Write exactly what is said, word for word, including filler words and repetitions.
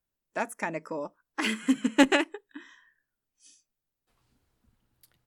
That's kind of cool.